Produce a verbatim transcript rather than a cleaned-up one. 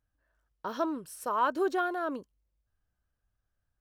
अहं साधु जानामि।